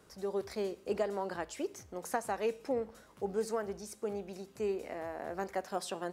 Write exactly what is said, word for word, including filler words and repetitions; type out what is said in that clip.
de retrait également gratuite. Donc ça, ça répond aux besoins de disponibilité euh, vingt-quatre heures sur vingt-quatre.